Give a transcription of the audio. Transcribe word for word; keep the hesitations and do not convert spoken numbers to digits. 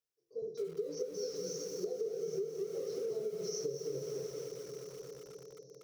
Comptez deux édifices labellisés patrimoine du siècle.